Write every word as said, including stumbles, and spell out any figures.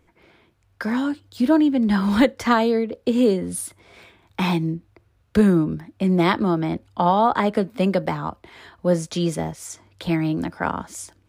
girl, you don't even know what tired is. And boom, in that moment, all I could think about was Jesus carrying the cross.